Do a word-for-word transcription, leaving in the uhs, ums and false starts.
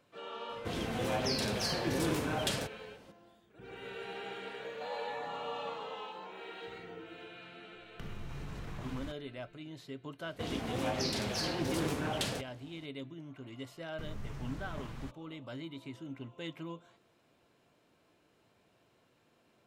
Mânărele aprinse purtate de de adierea vântului de seară pe fundalul cupolei Bazilicei Sfântul Petru